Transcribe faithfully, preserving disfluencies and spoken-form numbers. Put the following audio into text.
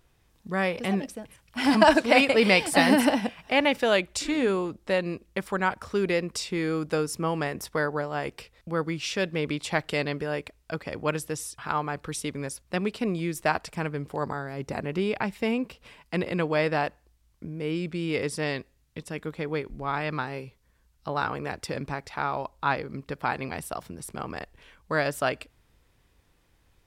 Right. Does and that make sense? Completely okay. makes sense. And I feel like too, then if we're not clued into those moments where we're like, where we should maybe check in and be like, okay, what is this? How am I perceiving this? Then we can use that to kind of inform our identity, I think. And in a way that maybe isn't, it's like, okay, wait, why am I allowing that to impact how I'm defining myself in this moment? Whereas like,